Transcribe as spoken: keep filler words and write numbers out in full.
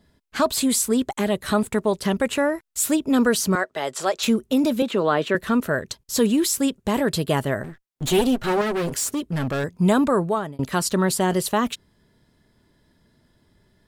Helps you sleep at a comfortable temperature? Sleep Number Smart Beds let you individualize your comfort so you sleep better together. J D Power ranks Sleep Number number one in customer satisfaction.